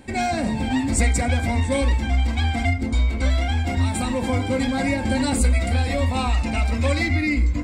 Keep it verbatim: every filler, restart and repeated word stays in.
Sekcja de folklor. Ansamblu folklorii Maria Tănase din Craiova, Teatrul Colibri.